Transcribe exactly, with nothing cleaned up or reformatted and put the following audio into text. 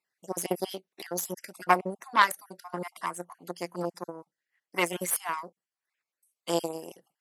Inclusive, eu sinto que eu trabalho muito mais quando eu tô na minha casa do que quando eu tô presencial. Eh